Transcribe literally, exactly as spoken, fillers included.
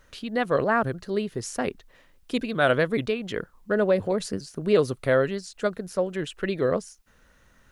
He never allowed him to leave his sight, keeping him out of every danger, runaway horses, the wheels of carriages, drunken soldiers, pretty girls.